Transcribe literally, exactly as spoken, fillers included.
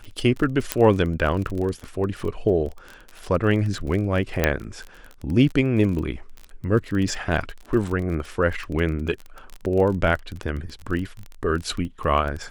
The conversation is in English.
He capered before them down towards the forty-foot hole, fluttering his wing-like hands, leaping nimbly, Mercury's hat quivering in the fresh wind that bore back to them his brief bird-sweet cries.